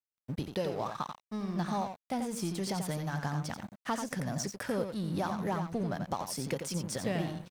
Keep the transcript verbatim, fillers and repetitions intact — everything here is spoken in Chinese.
比对我好，嗯，然后但是其实就像Selina刚刚讲，他是可能是刻意要让部门保持一个竞争力，